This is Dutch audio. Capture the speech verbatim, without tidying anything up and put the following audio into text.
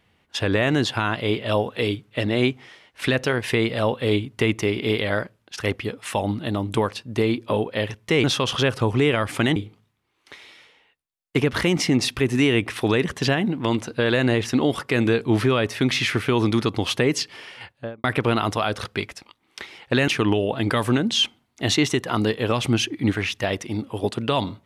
Dus Helene is H E L E N E, Vletter, V L E T T E R, streepje van en dan Dort, D O R T. En zoals gezegd, hoogleraar fonetie. Ik heb geenszins pretendeer ik volledig te zijn, want Helene heeft een ongekende hoeveelheid functies vervuld en doet dat nog steeds. Uh, maar ik heb er een aantal uitgepikt. Helene is Law and Governance en ze is dit aan de Erasmus Universiteit in Rotterdam.